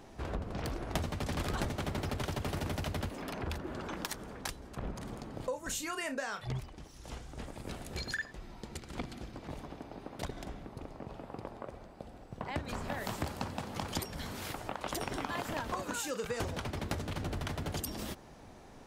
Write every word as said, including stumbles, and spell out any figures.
Over shield inbound. Enemies hurt. Eyes up. Over shield available.